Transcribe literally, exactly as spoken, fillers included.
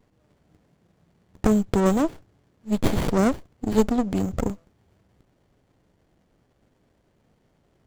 Антонов Вячеслав за глубинку.